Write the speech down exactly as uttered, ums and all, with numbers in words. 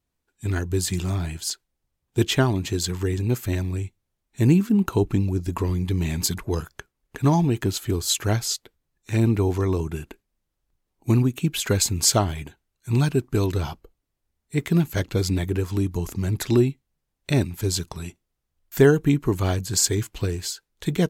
In our busy lives, the challenges of raising a family and even coping with the growing demands at work can all make us feel stressed and overloaded. When we keep stress inside and let it build up, it can affect us negatively both mentally and physically. Therapy provides a safe place to get